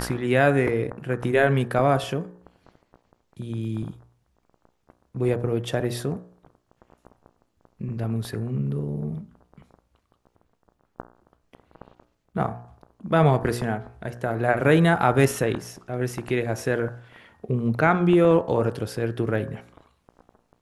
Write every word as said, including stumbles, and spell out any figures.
posibilidad de retirar mi caballo y voy a aprovechar eso. Dame un segundo. No, vamos a presionar. Ahí está, la reina a B seis. A ver si quieres hacer un cambio o retroceder tu reina.